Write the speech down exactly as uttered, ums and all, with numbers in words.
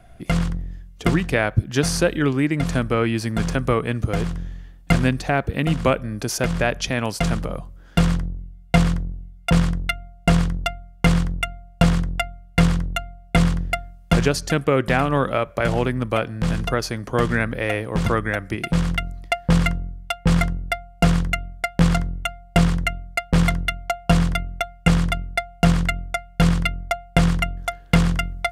To recap, just set your leading tempo using the tempo input, and then tap any button to set that channel's tempo. Adjust tempo down or up by holding the button and pressing Program A or Program B.